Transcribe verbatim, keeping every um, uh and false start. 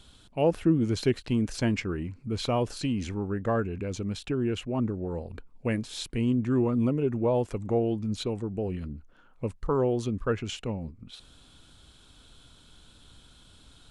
All through the sixteenth century, the South Seas were regarded as a mysterious wonder world, whence Spain drew unlimited wealth of gold and silver bullion, of pearls and precious stones.